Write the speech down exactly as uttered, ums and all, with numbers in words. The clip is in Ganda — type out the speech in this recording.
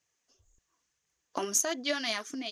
Omusajja ono yafuna